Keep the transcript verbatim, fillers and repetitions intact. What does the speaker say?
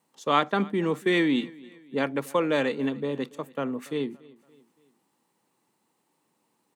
so a tampi no feewi yarde follere ina ɓeyda coftal no feewi